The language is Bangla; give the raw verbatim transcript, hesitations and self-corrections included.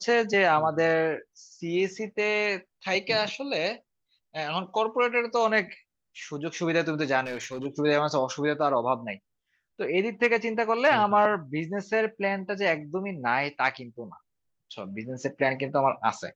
হচ্ছে যে আমাদের সিএসসি তে থাইকে আসলে এখন কর্পোরেটের তো অনেক সুযোগ সুবিধা, তুমি তো জানো সুযোগ সুবিধা মানে অসুবিধা তো আর অভাব নাই। তো এদিক থেকে চিন্তা করলে হুম হুম আমার বিজনেসের প্ল্যানটা যে একদমই নাই তা কিন্তু না, বিজনেসের প্ল্যান কিন্তু আমার আছে।